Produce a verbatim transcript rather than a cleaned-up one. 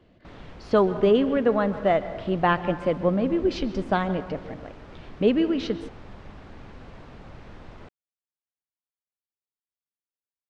So they were the ones that came back and said, well, maybe we should design it differently. Maybe we should